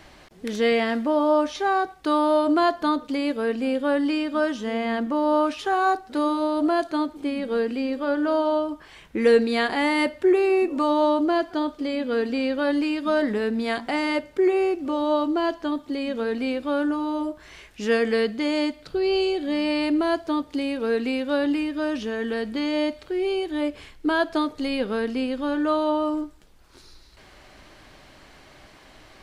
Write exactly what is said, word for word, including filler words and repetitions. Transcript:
J'ai un beau château, ma tante lire, lire, lire. J'ai un beau château, ma tante lire, lire, l'eau. Le mien est plus beau, ma tante lire, lire, lire. Le mien est plus beau, ma tante lire, lire, l'eau. Je le détruirai, ma tante lire, lire, lire. Je le détruirai, ma tante lire, lire, l'eau.